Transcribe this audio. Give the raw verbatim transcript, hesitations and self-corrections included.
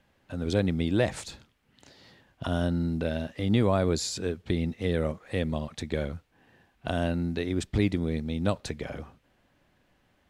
and there was only me left. And uh, he knew I was uh, being ear earmarked to go, and he was pleading with me not to go.